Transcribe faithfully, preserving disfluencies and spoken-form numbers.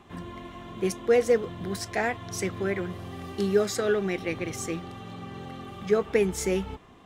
Después de buscar, se fueron, y yo solo me regresé. Yo pensé,